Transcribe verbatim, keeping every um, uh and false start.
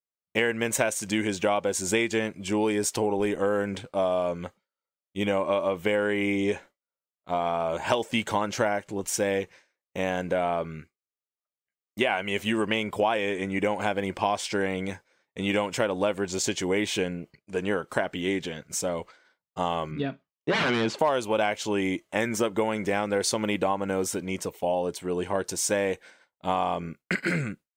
Aaron Mintz has to do his job as his agent. Julius totally earned, um, you know, a, a very uh, healthy contract, let's say. And, um, yeah, I mean, if you remain quiet and you don't have any posturing and you don't try to leverage the situation, then you're a crappy agent. So, um, yeah. Yeah, I mean, as far as what actually ends up going down, there's so many dominoes that need to fall. It's really hard to say. Um,